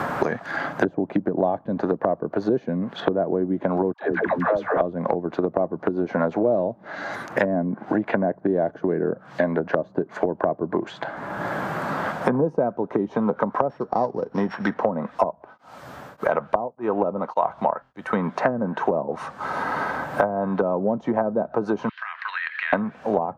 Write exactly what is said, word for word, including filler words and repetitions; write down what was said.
This will keep it locked into the proper position, so that way we can rotate the compressor housing over to the proper position as well and reconnect the actuator and adjust it for proper boost. In this application, the compressor outlet needs to be pointing up at about the eleven o'clock mark, between ten and twelve. And uh, once you have that position properly, again, lock